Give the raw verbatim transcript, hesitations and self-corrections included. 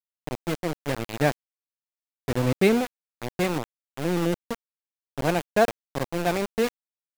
confiabilidad. Pero me temo, me temo muy mucho que van a estar profundamente